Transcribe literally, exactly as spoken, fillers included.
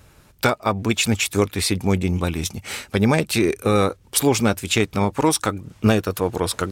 это обычно четвертый-седьмой день болезни. Понимаете, сложно отвечать на вопрос, как, на этот вопрос, как,